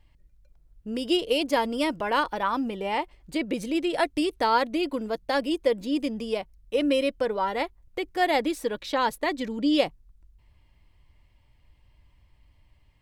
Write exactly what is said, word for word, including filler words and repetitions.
मिगी एह् जान्नियै बड़ा अराम मिलेआ ऐ जे बिजली दी हट्टी तार दी गुणवत्ता गी तरजीह् दिंदी ऐ। एह् मेरे परोआरै ते घरै दी सुरक्षा आस्तै जरूरी ऐ।